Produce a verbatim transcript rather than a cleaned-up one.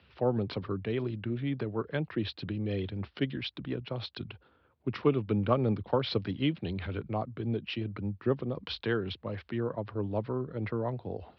performance of her daily duty, there were entries to be made and figures to be adjusted, which would have been done in the course of the evening had it not been that she had been driven upstairs by fear of her lover and her uncle.